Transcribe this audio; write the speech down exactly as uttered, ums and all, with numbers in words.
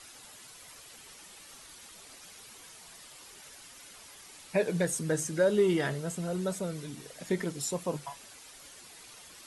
هل- بس بس ده ليه يعني؟ مثلا هل مثلا ال- فكرة السفر مع